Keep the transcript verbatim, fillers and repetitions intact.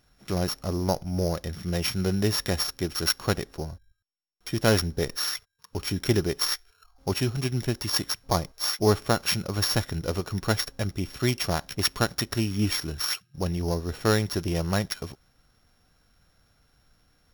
drives a lot more information than this guest gives us credit for. two thousand bits, or two kilobits, or two hundred fifty-six bytes, or a fraction of a second of a compressed M P three track is practically useless when you are referring to the amount of